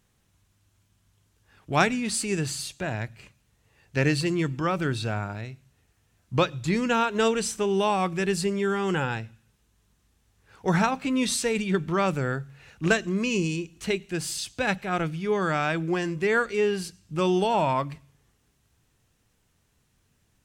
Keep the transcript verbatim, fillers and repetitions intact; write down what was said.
Why do you see the speck that is in your brother's eye, but do not notice the log that is in your own eye? Or how can you say to your brother, let me take the speck out of your eye, when there is the log